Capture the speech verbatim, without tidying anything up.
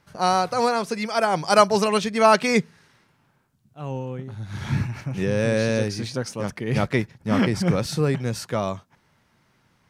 A tamhle nám sedím Adam. Adam, pozdrav naše diváky. Ahoj. Ježiš, jsi tak sladký. Nějaký, nějaký skleslej dneska.